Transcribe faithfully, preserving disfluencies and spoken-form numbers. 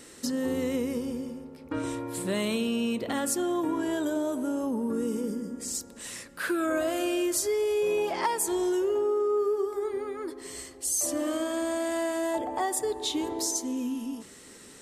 Faint as a will-o'-the-wisp, crazy as a loon, sad as a gypsy.